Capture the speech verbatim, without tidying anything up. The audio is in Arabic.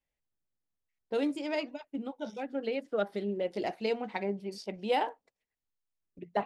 طب انت ايه رايك بقى في النكت برضه اللي هي بتبقى في ال- في الافلام والحاجات دي، بتحبيها؟